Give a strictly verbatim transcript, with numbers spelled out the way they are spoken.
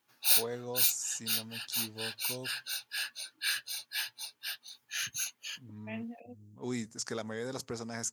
juegos, si no me equivoco. Mm, uy, es que la mayoría de los personajes